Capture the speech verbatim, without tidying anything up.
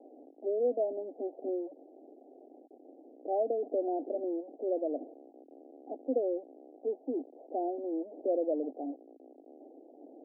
వేరే డైమెన్షన్స్ని గైడ్ అయితే మాత్రమే చూడగలం. అప్పుడే ఋషి స్థాయిని చేరగలుగుతాం.